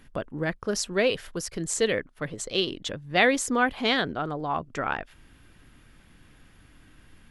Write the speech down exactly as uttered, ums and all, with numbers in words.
but reckless Rafe was considered, for his age, a very smart hand on a log drive.